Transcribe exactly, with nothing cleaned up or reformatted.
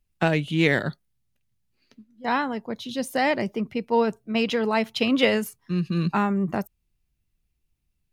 a year. Yeah, like what you just said. I think people with major life changes, mm-hmm. um, that's